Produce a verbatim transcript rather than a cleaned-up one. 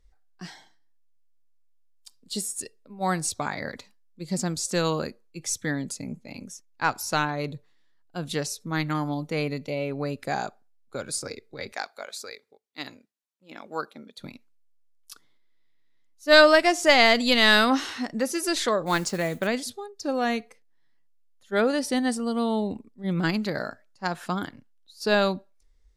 just more inspired because I'm still experiencing things outside of just my normal day-to-day wake up, go to sleep, wake up, go to sleep, and, you know, work in between. So like I said, you know, this is a short one today, but I just want to like throw this in as a little reminder to have fun. So